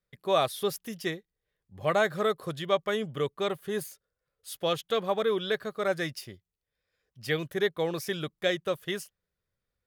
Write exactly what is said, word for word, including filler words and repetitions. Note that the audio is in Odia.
ଏକ ଆଶ୍ୱସ୍ତି ଯେ ଭଡ଼ା ଘର ଖୋଜିବା ପାଇଁ ବ୍ରୋକର୍ ଫିସ୍ ସ୍ପଷ୍ଟ ଭାବରେ ଉଲ୍ଲେଖ କରାଯାଇଛି, ଯେଉଁଥିରେ କୌଣସି ଲୁକ୍କାୟିତ ଫିସ୍